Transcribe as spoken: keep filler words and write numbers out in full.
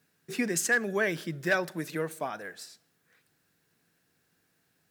with you the same way he dealt with your fathers.